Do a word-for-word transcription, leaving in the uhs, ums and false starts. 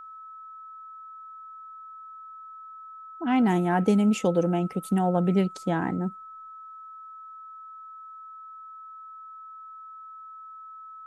Aynen ya, denemiş olurum, en kötü ne olabilir ki yani.